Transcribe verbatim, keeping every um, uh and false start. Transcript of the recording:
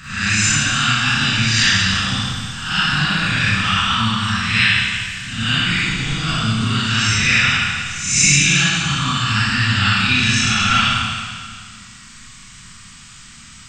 Sila pemakanan laki dan sekarang